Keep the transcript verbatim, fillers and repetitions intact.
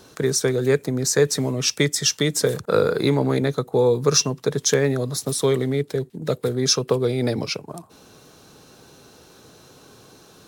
prije svega ljetnim mjesecima, onoj špici špice, e, imamo i nekakvo vršno opterećenje, odnosno svoje limite, dakle više od toga i ne možemo.